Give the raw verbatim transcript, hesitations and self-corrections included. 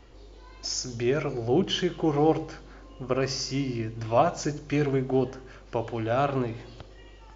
Сбер, лучший курорт в России двадцать первый год, популярный.